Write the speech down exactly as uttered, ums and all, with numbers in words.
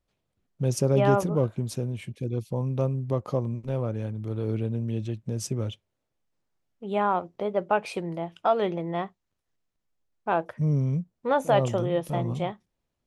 Mesela Ya getir bu- bakayım senin şu telefonundan bakalım ne var yani böyle öğrenilmeyecek nesi var. ya dede bak şimdi al eline. Bak. Hmm, Nasıl açılıyor aldım tamam. sence?